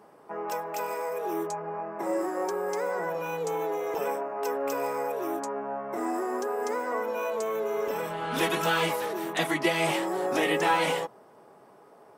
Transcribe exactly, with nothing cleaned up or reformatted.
Living life, every day, late at night.